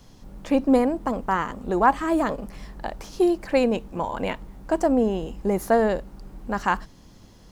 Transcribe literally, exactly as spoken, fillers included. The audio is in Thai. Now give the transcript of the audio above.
ทรีทเมนต์ต่างๆหรือว่าถ้าอย่างที่คลินิกหมอเนี่ยก็จะมีเลเซอร์นะคะ